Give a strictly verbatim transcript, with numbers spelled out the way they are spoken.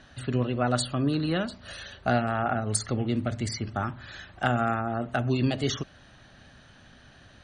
fer-ho arribar a les famílies, eh, els que vulguin participar. Eh, avui mateix